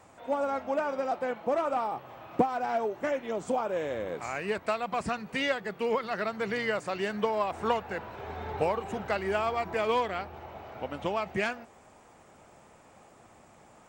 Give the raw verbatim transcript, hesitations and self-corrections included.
Cuadrangular de la temporada para Eugenio Suárez. Ahí está la pasantía que tuvo en las Grandes Ligas, saliendo a flote por su calidad bateadora. Comenzó bateando.